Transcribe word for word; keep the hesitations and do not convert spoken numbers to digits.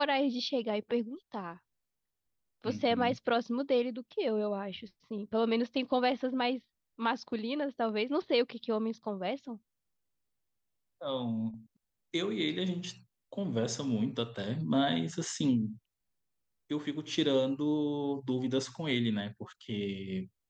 coragem de chegar e perguntar. Você é mais Uhum. próximo dele do que eu, eu acho, sim. Pelo menos tem conversas mais masculinas, talvez. Não sei o que que homens conversam. Então, eu e ele a gente conversa muito até, mas assim, eu fico tirando dúvidas com ele, né? Porque